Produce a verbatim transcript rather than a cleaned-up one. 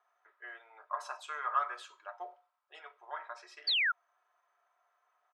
une ossature en dessous de la peau et nous pouvons effacer ces lignes.